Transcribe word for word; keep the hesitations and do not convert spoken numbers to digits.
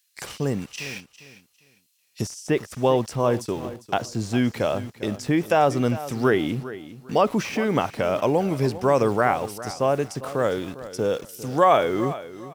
clinch his sixth world title at Suzuka in two thousand three, Michael Schumacher, along with his brother Ralph, decided to, crow, to throw